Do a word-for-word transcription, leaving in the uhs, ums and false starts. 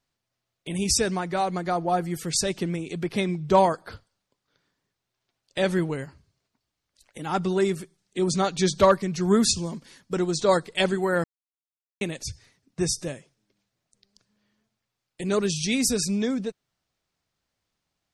And he said, my God, my God, why have you forsaken me? It became dark everywhere. And I believe it was not just dark in Jerusalem, but it was dark everywhere in it this day. And notice Jesus knew that